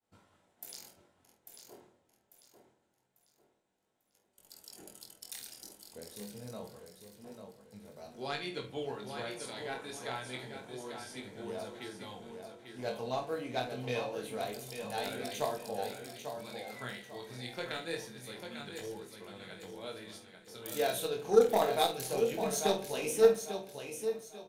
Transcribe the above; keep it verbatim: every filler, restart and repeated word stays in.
Greg's looking it over. Greg's looking it over. Well, I need the boards, well, right? I so I got this guy making the boards. See the boards up here going. You got the lumber. You got the mill. Is right. Now you got charcoal. Charcoal. Crank. Well, because you click on this and it's like click on this. It's like I got the what? They just. Yeah. So the cool part about this is you can still place it. Still place it. Still.